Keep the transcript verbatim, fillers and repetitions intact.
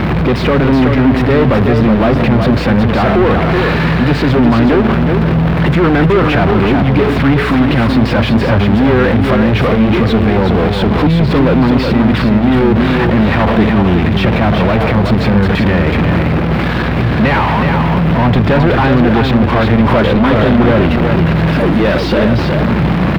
Get started on your journey today by visiting life counseling center dot org. Just as a reminder, if you're a member of Chapelgate, you get three free counseling sessions every year, and financial aid is available. So please don't let money stand between you and the help that you need. Check out the Life Counseling Center today. Now, on to Desert Island Edition with hard-hitting questions. Mike, are you ready? Uh, yes, yes.